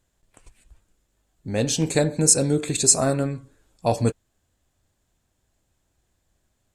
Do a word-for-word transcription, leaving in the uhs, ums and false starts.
Menschenkenntnis ermöglicht es einem, auch mit